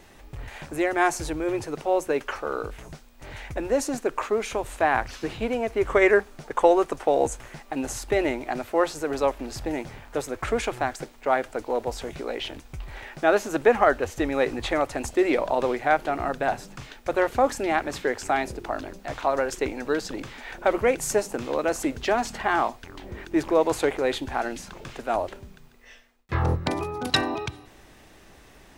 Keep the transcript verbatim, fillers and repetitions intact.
As the air masses are moving to the poles, they curve. And this is the crucial fact. The heating at the equator, the cold at the poles, and the spinning, and the forces that result from the spinning, those are the crucial facts that drive the global circulation. Now, this is a bit hard to stimulate in the Channel ten studio, although we have done our best. But there are folks in the atmospheric science department at Colorado State University who have a great system that let us see just how these global circulation patterns develop.